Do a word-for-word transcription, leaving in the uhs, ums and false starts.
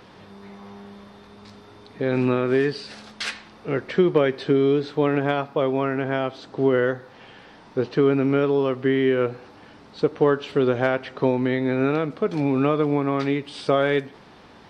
And uh, these are two by twos, one and a half by one and a half square. The two in the middle will be uh, supports for the hatch combing, and then I'm putting another one on each side